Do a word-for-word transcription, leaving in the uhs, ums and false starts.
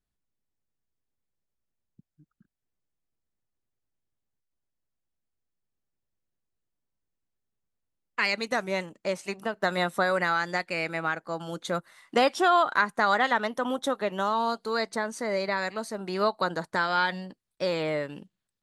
Ay, a mí también. Slipknot también fue una banda que me marcó mucho. De hecho, hasta ahora lamento mucho que no tuve chance de ir a verlos en vivo cuando estaban